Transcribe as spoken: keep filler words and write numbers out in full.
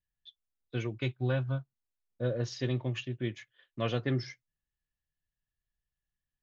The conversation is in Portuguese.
Ou seja, o que é que leva a, a serem constituídos? Nós já temos